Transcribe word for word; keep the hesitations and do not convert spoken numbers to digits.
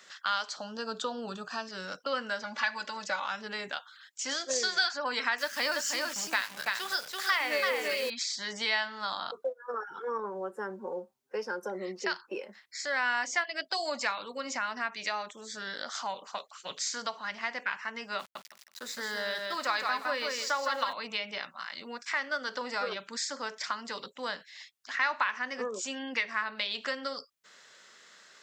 啊，从这个中午就开始炖的什么排骨豆角啊之类的，其实吃的时候也还是很有很有幸福感的，就是就是太费时间了。嗯，我赞同。非常赞同这一点。是啊，像那个豆角，如果你想让它比较就是好好好吃的话，你还得把它那个就是豆角一般会稍微老一点点嘛，因为太嫩的豆角也不适合长久的炖，还要把它那个筋给它每一根都